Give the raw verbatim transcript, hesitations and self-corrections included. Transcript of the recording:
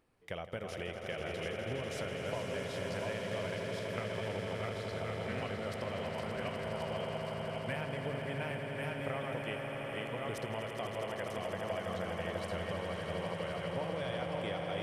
Perusliikkeellä tuli vuorossa Foundation, se teini kaveri Franco Columbo kanssa, se oli myös todella vahvoja. Nehän niin kuin näin, nehän Francokin pystyi molettaan kolme kertaa, mikä paikallisen, niin se oli todella vahvoja. Vahvoja jätkiä.